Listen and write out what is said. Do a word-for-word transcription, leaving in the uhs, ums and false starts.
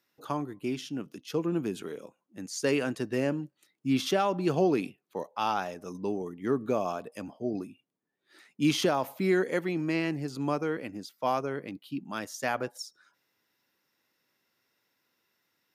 congregation of the children of Israel, and say unto them, Ye shall be holy, for I, the Lord your God, am holy. Ye shall fear every man his mother and his father, and keep my Sabbaths.